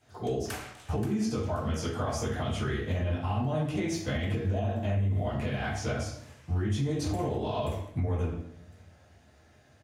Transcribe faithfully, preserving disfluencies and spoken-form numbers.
Cool. Police departments across the country, and an online case bank that anyone can access, reaching a total of more than